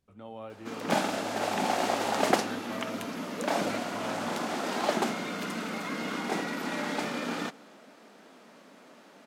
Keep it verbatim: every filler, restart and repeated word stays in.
No idea.